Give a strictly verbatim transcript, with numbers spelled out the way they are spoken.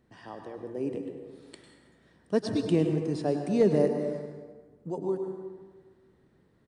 how they're related. Let's begin with this idea that what we're